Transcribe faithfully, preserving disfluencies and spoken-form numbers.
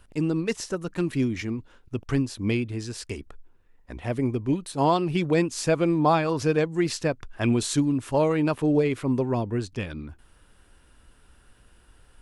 In the midst of the confusion, the prince made his escape, and having the boots on, he went seven miles at every step, and was soon far enough away from the robbers' den.